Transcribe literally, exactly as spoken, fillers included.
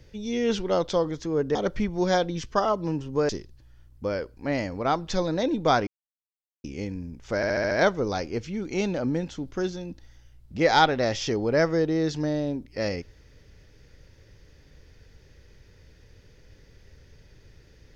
years without talking to her. A lot of people have these problems, but but man, what I'm telling anybody in forever, like if you in a mental prison, get out of that shit. Whatever it is, man. Hey.